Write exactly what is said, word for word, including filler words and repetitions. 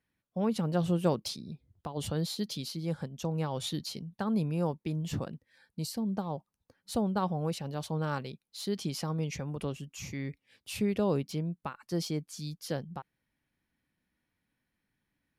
王伟强教授就有提，保存尸体是一件很重要的事情。当你没有冰存，你送到送到黄伟翔教授那里，尸体上面全部都是蛆，蛆都已经把这些肌症把